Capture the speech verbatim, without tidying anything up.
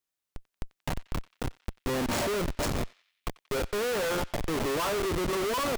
And since the air is lighter than the water,